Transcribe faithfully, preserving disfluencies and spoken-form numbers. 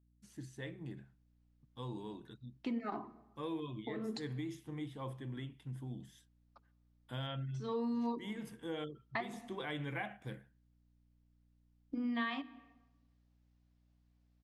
Der Sänger. Oh, oh, das, Genau. oh, oh, jetzt Und erwischst du mich auf dem linken Fuß. Ähm, so, spielst, äh, als, bist du ein Rapper? nein,